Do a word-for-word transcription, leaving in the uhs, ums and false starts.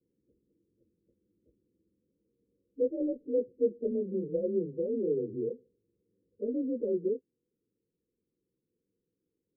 So let's, let's put some of these values down over here. What does it I get?